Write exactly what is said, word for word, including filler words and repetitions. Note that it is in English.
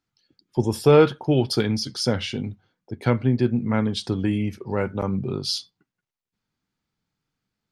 For the third quarter in succession, the company didn't manage to leave red numbers.